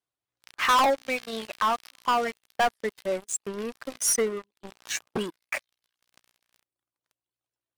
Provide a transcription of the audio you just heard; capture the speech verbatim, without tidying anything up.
How many alcoholic beverages do you consume each week?